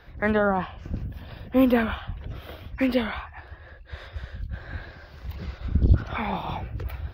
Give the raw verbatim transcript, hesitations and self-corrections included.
and a right, and a right, and a right. Oh.